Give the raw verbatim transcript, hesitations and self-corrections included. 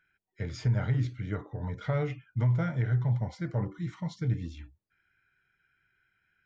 Elle scénarise plusieurs courts-métrages, dont un est récompensé par le prix France Télévisions.